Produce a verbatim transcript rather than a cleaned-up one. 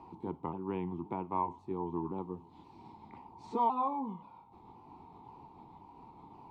got bad rings or bad valve seals or whatever. So